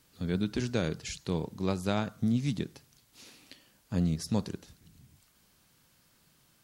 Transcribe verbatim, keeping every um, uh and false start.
Но веды утверждают, что глаза не видят, они смотрят.